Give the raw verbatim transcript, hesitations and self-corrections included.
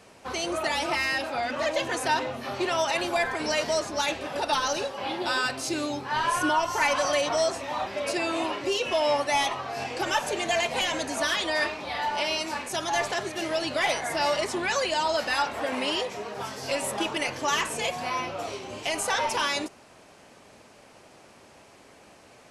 Things that I have are different stuff, you know, anywhere from labels like Cavalli uh, to small private labels to people that come up to me, they're like, hey, I'm a designer, and some of their stuff has been really great. So it's really all about, for me, is keeping it classic, and sometimes